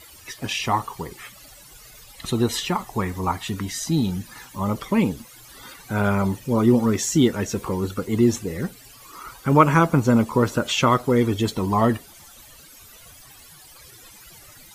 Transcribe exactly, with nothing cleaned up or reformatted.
a shock wave. So this shock wave will actually be seen on a plane. Um, well, you won't really see it, I suppose, but it is there. And what happens then, of course, that shock wave is just a large